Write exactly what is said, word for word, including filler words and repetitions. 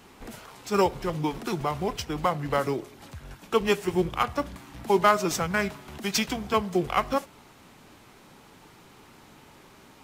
Dao động trong ngưỡng từ ba mươi mốt đến ba mươi ba độ. Cập nhật về vùng áp thấp. Hồi ba giờ sáng nay, vị trí trung tâm vùng áp thấp